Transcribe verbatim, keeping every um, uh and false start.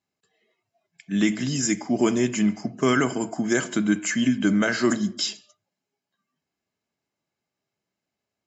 L'église est couronnée d'une coupole recouverte de tuiles de majolique.